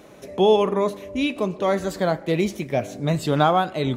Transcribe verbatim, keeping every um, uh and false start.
porros y con todas estas características. Mencionaban el